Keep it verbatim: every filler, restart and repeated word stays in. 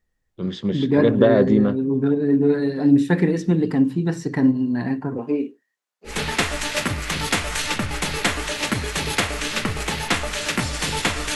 مش مش حاجات بجد. بقى قديمة. آه، د- د- انا مش فاكر اسم اللي كان فيه، بس كان كان رهيب.